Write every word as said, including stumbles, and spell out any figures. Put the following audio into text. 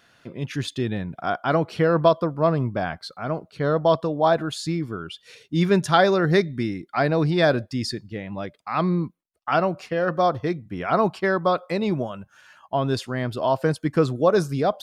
I'm interested in. I, I don't care about the running backs. I don't care about the wide receivers. Even Tyler Higbee, I know he had a decent game. Like I'm, I don't care about Higbee. I don't care about anyone on this Rams offense because what is the upside?